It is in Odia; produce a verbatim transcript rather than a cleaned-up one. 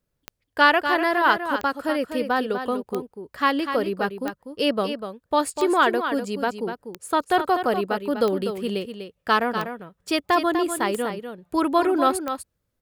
କାରଖାନାର ଆଖପାଖରେ ଥିବା ଲୋକଙ୍କୁ ଖାଲି କରିବାକୁ ଏବଂ ପଶ୍ଚିମ ଆଡ଼କୁ ଯିବାକୁ ସତର୍କ କରିବାକୁ ଦୌଡ଼ିଥିଲେ, କାରଣ ଚେତାବନୀ ସାଇରନ୍ ପୂର୍ବରୁ ନଷ୍ଟ